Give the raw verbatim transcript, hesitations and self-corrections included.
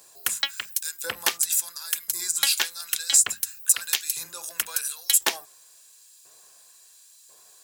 Denn wenn man sich von einem Esel schwängern lässt, seine Behinderung bei rauskommt.